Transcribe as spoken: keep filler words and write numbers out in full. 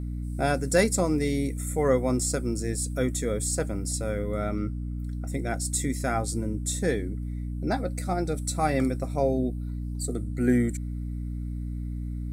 Uh, the date on the four oh one sevens is oh two oh seven, so um, I think that's two thousand two, and that would kind of tie in with the whole sort of blue